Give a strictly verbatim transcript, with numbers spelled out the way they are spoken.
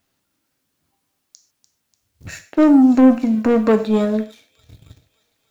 Что будет Буба делать?